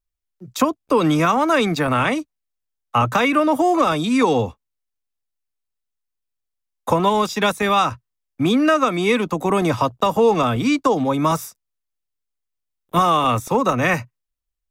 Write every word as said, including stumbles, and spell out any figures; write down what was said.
ちょっと似合わないんじゃない？赤色の方がいいよ。このお知らせはみんなが見えるところに貼った方がいいと思います。ああ、そうだね。